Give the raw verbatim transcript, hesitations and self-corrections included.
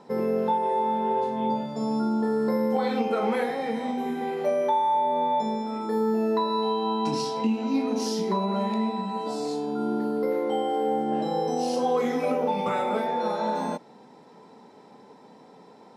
Cuéntame tus ilusiones. Soy un hombre real.